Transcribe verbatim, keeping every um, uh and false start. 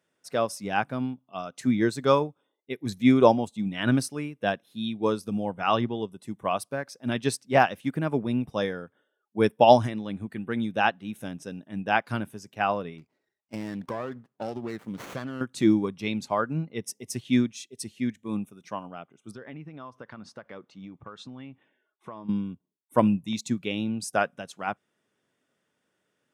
Pascal Siakam uh, two years ago, it was viewed almost unanimously that he was the more valuable of the two prospects. And I just, yeah, if you can have a wing player with ball handling who can bring you that defense and, and that kind of physicality and guard all the way from a center to a James Harden, it's it's a huge it's a huge boon for the Toronto Raptors. Was there anything else that kind of stuck out to you personally from from these two games that that's Raptors?